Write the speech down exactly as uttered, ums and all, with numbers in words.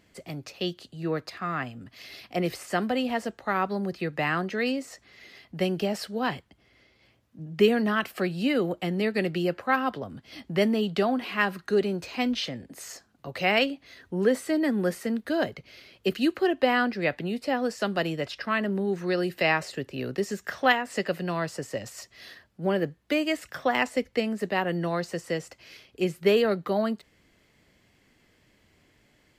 and take your time. And if somebody has a problem with your boundaries, then guess what? They're not for you and they're going to be a problem. Then they don't have good intentions. Okay? Listen and listen good. If you put a boundary up and you tell somebody that's trying to move really fast with you, this is classic of a narcissist. One of the biggest classic things about a narcissist is they are going to